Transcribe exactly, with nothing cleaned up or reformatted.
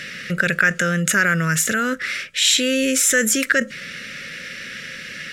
încărcată în țara noastră și să zic că